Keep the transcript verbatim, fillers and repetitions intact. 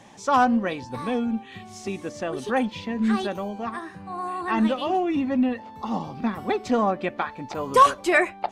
sun, raise the moon, see the celebrations and all that. Uh, oh, and oh, even uh, oh man, wait till I get back and tell the doctor.